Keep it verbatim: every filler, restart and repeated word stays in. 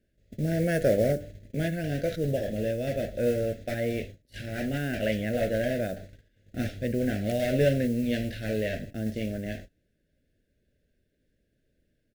ไม่ไม่แต่ว่าไม่ถ้างั้นก็คือบอกมาเลยว่าแบบเออไปช้ามากอะไรเงี้ยเราจะได้แบบอ่ะไปดูหนังรอเรื่องนึงยังทันเลยเอาจริงวันเนี้ย